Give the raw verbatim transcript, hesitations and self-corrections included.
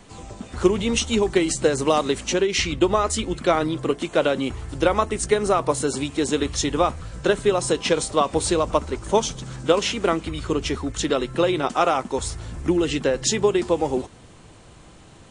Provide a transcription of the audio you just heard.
Chrudimští hokejisté zvládli včerejší domácí utkání proti Kadani. V dramatickém zápase zvítězili tři dva. Trefila se čerstvá posila Patrik Forst, další branky Východočechů přidali Klejna a Rákos. Důležité tři body pomohou